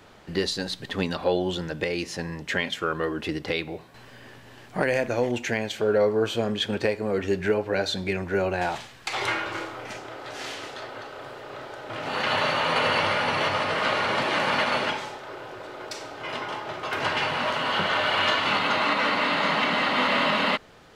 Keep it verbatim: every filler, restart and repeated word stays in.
distance between the holes in the base and transfer them over to the table. Alright, I had the holes transferred over, so I'm just going to take them over to the drill press and get them drilled out.